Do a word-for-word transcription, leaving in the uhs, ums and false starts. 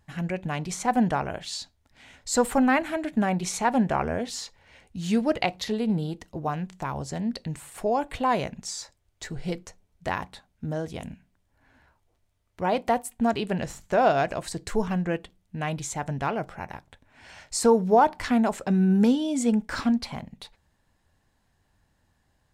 nine hundred ninety-seven dollars. So for nine hundred ninety-seven dollars, you would actually need one thousand four clients to hit that million, right? That's not even a third of the two hundred ninety-seven dollars product. So what kind of amazing content